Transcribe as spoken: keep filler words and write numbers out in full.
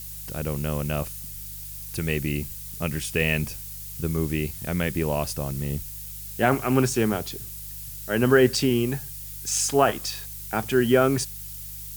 I don't know enough to maybe understand the movie. I might be lost on me. Yeah, I'm, I'm going to say I'm out too. All right, number eighteen, Slight. After Young